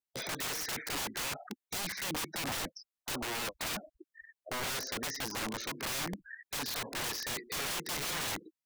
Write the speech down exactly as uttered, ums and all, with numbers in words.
poder ser candidato infinitamente. Agora, com essa decisão do Supremo, ele só pode ser eleito e reeleito.